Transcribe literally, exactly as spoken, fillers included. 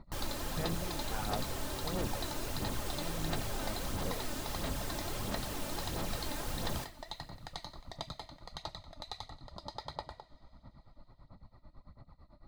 Then we have, oh,